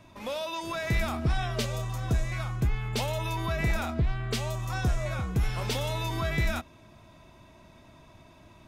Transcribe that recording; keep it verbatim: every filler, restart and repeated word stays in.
I'm all the way up. All the way up. I'm all the way up.